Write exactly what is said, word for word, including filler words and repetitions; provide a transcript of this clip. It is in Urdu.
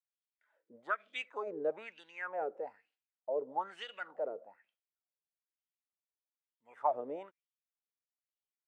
جب بھی کوئی نبی دنیا میں آتے ہیں اور منذر بن کر آتے ہیں، مفہمین